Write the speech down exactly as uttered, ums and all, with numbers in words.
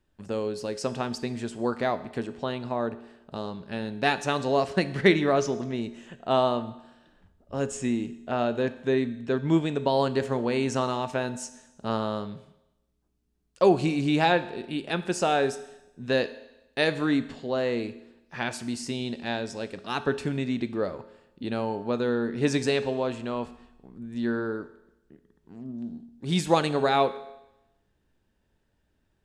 of those. Like sometimes things just work out because you're playing hard. Um, and that sounds a lot like Brady Russell to me. Um, let's see. Uh, they they they're moving the ball in different ways on offense. Um, oh, he he had he emphasized that every play has to be seen as like an opportunity to grow. You know, whether his example was, you know, if you're he's running a route